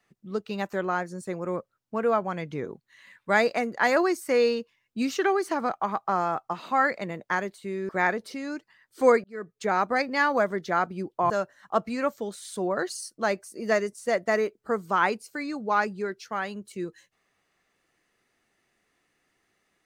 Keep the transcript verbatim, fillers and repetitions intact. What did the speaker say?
looking at their lives and saying, what do, what do I want to do? Right. And I always say, you should always have a, a, a heart and an attitude, gratitude for your job right now, whatever job you are, a, a beautiful source like that it's that, that it provides for you while you're trying to